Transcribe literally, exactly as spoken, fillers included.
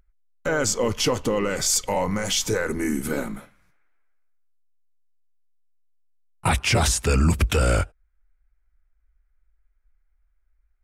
Ez a csata lesz a mesterművem. Această luptă